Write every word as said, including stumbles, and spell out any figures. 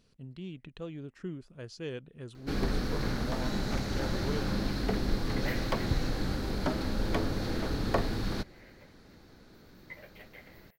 Indeed, to tell you the truth, I said, as we were swimming along the